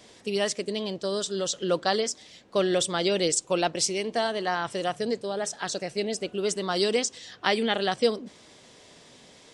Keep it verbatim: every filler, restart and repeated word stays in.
actividades que tienen en todos los locales con los mayores, con la presidenta de la Federación de todas las asociaciones de clubes de mayores. Hay una relación